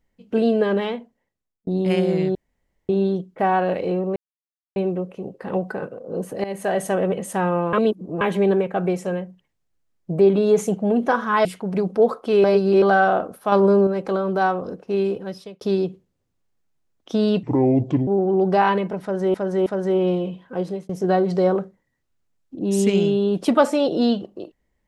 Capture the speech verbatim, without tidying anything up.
disciplina, né? É, E, cara, eu lembro que o ca- o ca- essa, essa, essa imagem na minha cabeça, né? Dele, assim, com muita raiva, descobriu o porquê. Aí ela falando, né, que ela andava, que ela tinha que, que ir pro outro lugar, né, para fazer, fazer, fazer as necessidades dela. sim. E, tipo assim,